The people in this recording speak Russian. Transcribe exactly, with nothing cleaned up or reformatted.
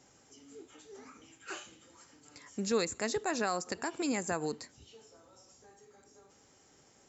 джой скажи пожалуйста как меня зовут